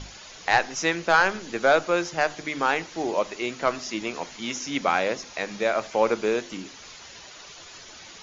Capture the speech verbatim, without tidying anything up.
At the same time, developers have to be mindful of the income ceiling of E C buyers and their affordability.